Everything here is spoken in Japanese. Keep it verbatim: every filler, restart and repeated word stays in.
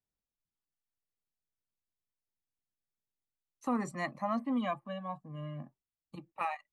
そうですね。楽しみは増えますね。いっぱい。